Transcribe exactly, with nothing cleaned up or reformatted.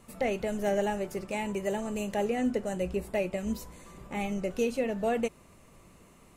gift items அதெல்லாம் வச்சிருக்கேன் and இதெல்லாம் வந்து என் கல்யாணத்துக்கு வந்த gift items and கேஷியோட birthday